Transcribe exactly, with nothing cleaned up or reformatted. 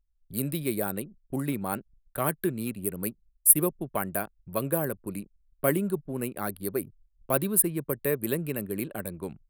இந்திய யானை, புள்ளிமான், காட்டு நீர் எருமை, சிவப்பு பாண்டா, வங்காள புலி, பளிங்குப் பூனை ஆகியவை பதிவு செய்யப்பட்ட விலங்கினங்களில் அடங்கும்.